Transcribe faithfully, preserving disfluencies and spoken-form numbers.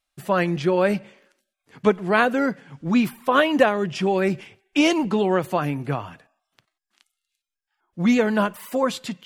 find joy, but rather we find our joy in glorifying God. We are not forced to